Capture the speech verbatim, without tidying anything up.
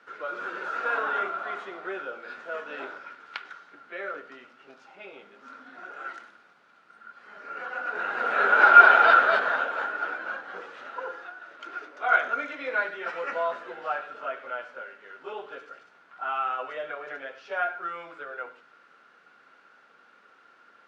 but with a steadily increasing rhythm until they could barely be contained. All right, let me give you an idea of what law school life was like when I started here. A little different. Uh, we had no internet chat rooms. There were no